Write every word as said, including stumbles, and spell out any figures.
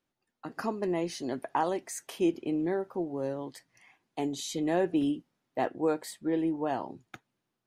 A combination of Alex Kidd in Miracle World and Shinobi that works really well.